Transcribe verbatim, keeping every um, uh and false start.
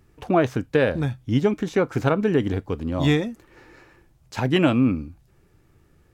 통화했을 때 네. 이정필 씨가 그 사람들 얘기를 했거든요. 예. 자기는